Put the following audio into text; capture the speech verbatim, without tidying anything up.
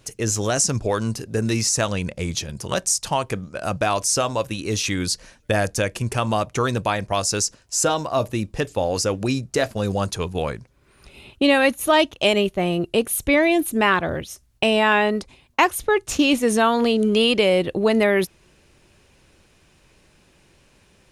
is less important than the selling agent. Let's talk about some of the issues that uh, can come up during the buying process, some of the pitfalls that we definitely want to avoid. You know, it's like anything. Experience matters, and expertise is only needed when there's